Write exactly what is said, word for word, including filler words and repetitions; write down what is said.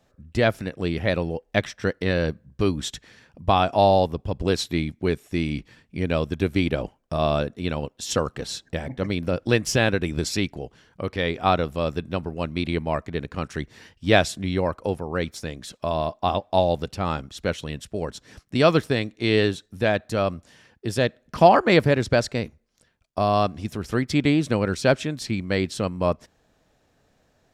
definitely had a little extra uh, boost by all the publicity with the, you know, the DeVito, uh, you know, circus act. I mean, the Linsanity, the sequel, okay, out of uh, the number one media market in the country. Yes, New York overrates things uh, all, all the time, especially in sports. The other thing is that um, is that Carr may have had his best game. Um, he threw three T Ds, no interceptions. He made some uh,